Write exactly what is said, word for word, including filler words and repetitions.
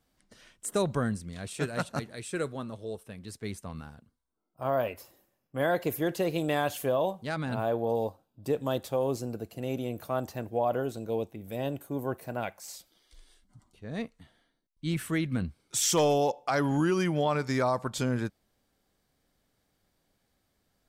It still burns me. I should I, I should have won the whole thing just based on that. All right. Marek, if you're taking Nashville, yeah, man. I will dip my toes into the Canadian content waters and go with the Vancouver Canucks. Okay. E. Friedman. So I really wanted the opportunity to